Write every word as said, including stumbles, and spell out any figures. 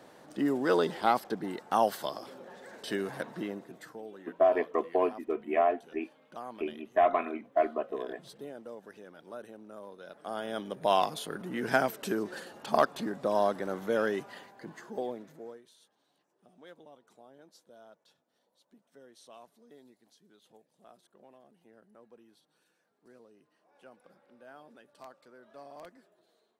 Do you really have to be alpha to be in control of your dog? Fare proposito di altri che imitavano il Salvatore. Stand over him and let him know that I am the boss, or do you have to talk to your dog in a very controlling voice? Um, we have a lot of clients that speak very softly, and you can see this whole class going on here. Nobody's really jumping up and down. They talk to their dog.